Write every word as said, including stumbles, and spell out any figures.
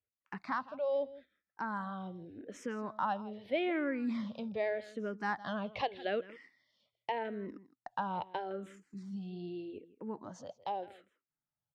a capital. Um, so I'm very embarrassed about that, and I cut it out. Um, uh, of the what was it? Of